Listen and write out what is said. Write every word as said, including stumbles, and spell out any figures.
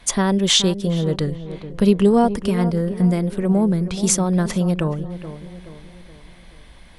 His hand was shaking a little, but he blew out the candle and then for a moment he saw nothing at all.